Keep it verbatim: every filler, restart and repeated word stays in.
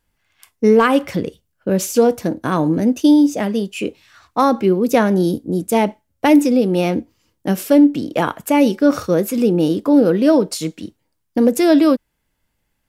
likely 和 certain 啊，我们听一下例句哦。比如讲你你在班级里面呃分笔啊，在一个盒子里面一共有六支笔，那么这个六